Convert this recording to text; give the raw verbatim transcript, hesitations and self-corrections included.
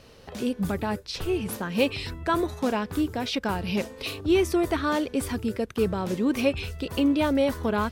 एक बटा छह हिस्सा है कम खुराकी का शिकार है। ये सूरत हाल इस हकीकत के बावजूद है कि इंडिया में खुराक